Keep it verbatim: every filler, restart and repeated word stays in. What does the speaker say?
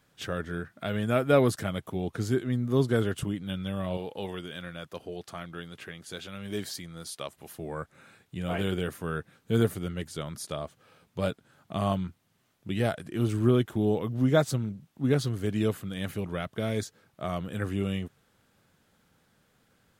charger. I mean, that that was kind of cool because, I mean, those guys are tweeting and they're all over the internet the whole time during the training session. I mean, they've seen this stuff before. You know, right. they're there for they're there for the mix zone stuff. But, um, but yeah, it was really cool. We got some we got some video from the Anfield Rap guys um, interviewing